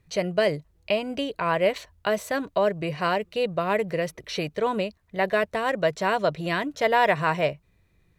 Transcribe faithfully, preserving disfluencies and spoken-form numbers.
Chambal, N D R F Assam और बिहार के बाढ़ ग्रस्त क्षेत्रों में लगातार बचाव अभियान चला रहा है।